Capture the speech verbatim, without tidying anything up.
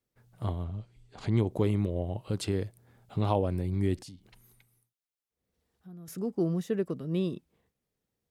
呃很有规模而且很好玩的音乐季。あのすごく面白いことに